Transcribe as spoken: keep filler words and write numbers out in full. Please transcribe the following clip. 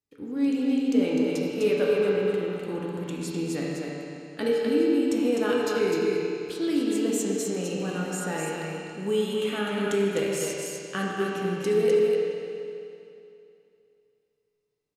really needing to hear that women can record and produce music. And if you need to hear that too, please listen to me when I say, we can do this, and we can do it